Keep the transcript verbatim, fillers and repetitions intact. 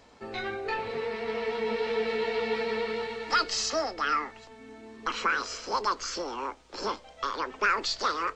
Let's see now. If I figure to, it'll bounce down.